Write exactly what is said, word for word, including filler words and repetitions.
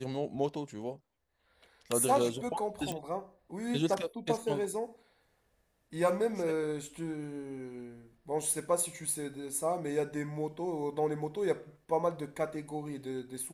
mo- moto, tu vois. C'est-à-dire, Ça, je euh, je peux pense que c'est ju- comprendre, hein. Oui, c'est oui, tu as jusqu'à tout à fait question. raison. Il y a même, euh, je te... Bon, je sais pas si tu sais de ça, mais il y a des motos. Dans les motos, il y a pas mal de catégories, de, des